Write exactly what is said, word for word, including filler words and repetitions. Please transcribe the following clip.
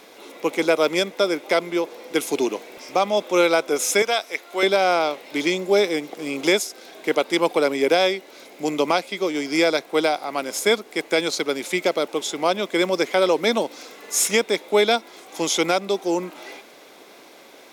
porque es la herramienta del cambio del futuro. Vamos por la tercera escuela bilingüe en, en inglés, que partimos con la Millaray, Mundo Mágico y hoy día la escuela Amanecer, que este año se planifica para el próximo año. Queremos dejar a lo menos siete escuelas funcionando con